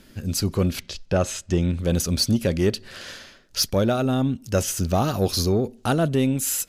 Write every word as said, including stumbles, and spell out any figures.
in Zukunft das Ding, wenn es um Sneaker geht. Spoiler-Alarm, das war auch so. Allerdings